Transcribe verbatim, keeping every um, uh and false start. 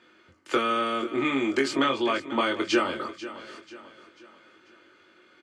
The, mm, this smells like my vagina.